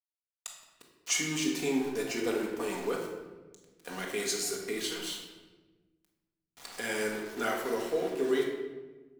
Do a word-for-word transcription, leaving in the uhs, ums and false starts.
choose your team that you're going to be playing with. In my case, it's the Pacers. And now for the whole duration,